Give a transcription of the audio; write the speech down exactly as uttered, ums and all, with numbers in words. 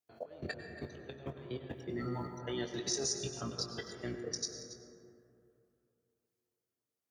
Cuenca dentro de la bahía tiene montañas lisas y grandes vertientes.